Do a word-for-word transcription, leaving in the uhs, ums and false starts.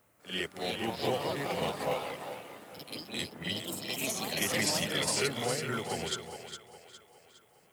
Les ponts d'eau bordent les contrôles. Et puis, les suicides, seul moyen de le cause.